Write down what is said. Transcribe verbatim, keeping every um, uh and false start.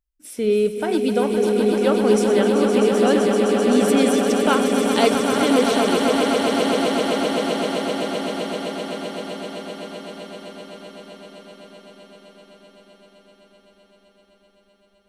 C'est pas évident parce que les clients, quand ils sont derrière le téléphone, ils n'hésitent pas à être très méchants.